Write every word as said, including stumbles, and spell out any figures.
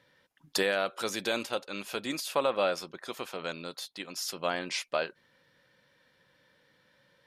Der Präsident hat in verdienstvoller Weise Begriffe verwendet, die uns zuweilen spalten.